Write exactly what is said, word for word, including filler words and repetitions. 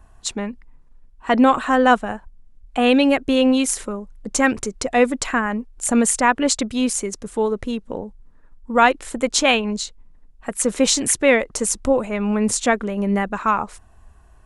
had not her lover, aiming at being useful, attempted to overturn some established abuses before the people, ripe for the change, had sufficient spirit to support him when struggling in their behalf.